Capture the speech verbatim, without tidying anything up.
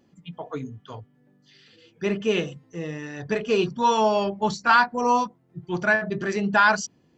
di poco aiuto. Perché? Eh, perché il tuo ostacolo potrebbe presentarsi